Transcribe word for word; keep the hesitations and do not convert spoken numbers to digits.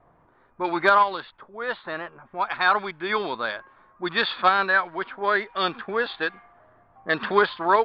but we got all this twist in it. How do we deal with that? We just find out which way untwist it and twist the rope